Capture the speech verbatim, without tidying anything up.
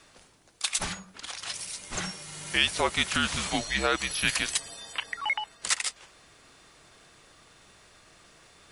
Kentucky Church is what we have in chicken.